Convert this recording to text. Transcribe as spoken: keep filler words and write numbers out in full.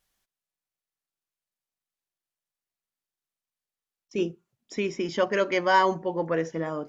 Sí, sí, sí, yo creo que va un poco por ese lado